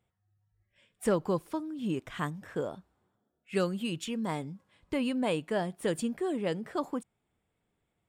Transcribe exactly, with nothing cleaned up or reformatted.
走过风雨坎坷，荣誉之门对于每个走进个人客户